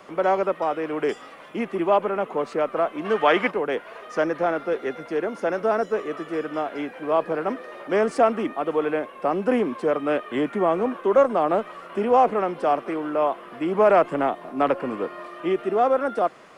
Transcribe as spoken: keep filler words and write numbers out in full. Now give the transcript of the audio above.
പരമ്പരാഗത പാതയിലൂടെ ഈ തിരുവാഭരണ ഘോഷയാത്ര ഇന്ന് വൈകിട്ടോടെ സന്നിധാനത്ത് എത്തിച്ചേരും. സന്നിധാനത്ത് എത്തിച്ചേരുന്ന ഈ തിരുവാഭരണം മേൽശാന്തിയും അതുപോലെ തന്നെ തന്ത്രിയും ചേർന്ന് ഏറ്റുവാങ്ങും. തുടർന്നാണ് തിരുവാഭരണം ചാർത്തിയുള്ള ദീപാരാധന നടക്കുന്നത്. ഈ തിരുവാഭരണം ചാർത്തി